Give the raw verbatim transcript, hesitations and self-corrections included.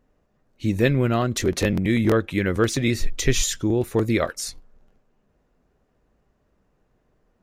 He then went on to attend New York University's Tisch School for the Arts.